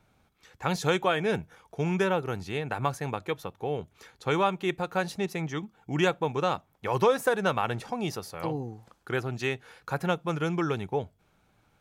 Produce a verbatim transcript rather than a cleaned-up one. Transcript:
당시 저희 과에는 공대라 그런지 남학생밖에 없었고 저희와 함께 입학한 신입생 중 우리 학번보다 여덟 살이나 많은 형이 있었어요. 오. 그래서인지 같은 학번들은 물론이고